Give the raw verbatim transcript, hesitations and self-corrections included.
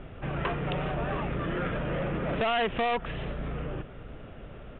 Sorry, folks.